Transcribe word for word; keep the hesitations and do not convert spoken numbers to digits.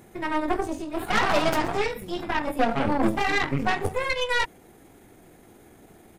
名前のどこ出身ですかっていうのを普通に聞いてたんですよ。そしたら、まあ、普通にな